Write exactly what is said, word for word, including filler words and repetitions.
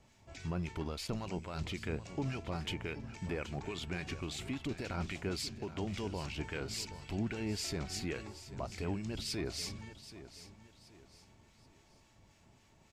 Manipulação alopática, homeopática, dermocosméticos, fitoterápicas, odontológicas. Pura essência. Batel e Mercês.